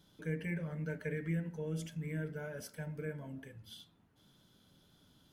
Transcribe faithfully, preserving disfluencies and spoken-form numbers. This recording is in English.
Located on the Caribbean coast near the Escambray Mountains.